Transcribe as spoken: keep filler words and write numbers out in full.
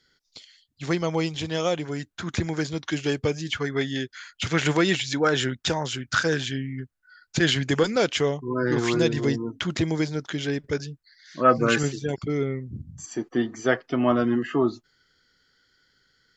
Il voyait ma moyenne générale, il voyait toutes les mauvaises notes que je lui avais pas dit, tu vois, il voyait. Chaque fois que je le voyais, je lui disais, ouais, j'ai eu quinze, j'ai eu treize, j'ai eu. Tu sais, j'ai eu des bonnes notes, tu vois. Et Ouais, au ouais, final, il voyait ouais. toutes les mauvaises notes que j'avais pas dit. Ouais, Donc bah, je me c'est- faisais un peu. euh, c'était exactement la même chose.